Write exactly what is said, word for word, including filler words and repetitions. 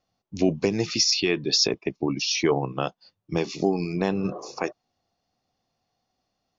vous bénéficiez de cette évolution, mais vous n'en faites